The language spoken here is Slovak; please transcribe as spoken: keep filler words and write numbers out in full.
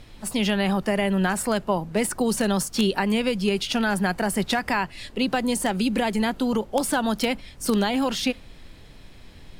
Zasneženého terénu naslepo, bez skúseností a nevedieť, čo nás na trase čaká, prípadne sa vybrať na túru o samote, sú najhoršie